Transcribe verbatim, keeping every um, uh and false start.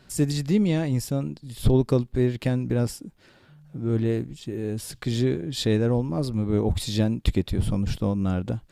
Hissedici değil mi ya? İnsan soluk alıp verirken biraz böyle sıkıcı şeyler olmaz mı? Böyle oksijen tüketiyor sonuçta onlar da.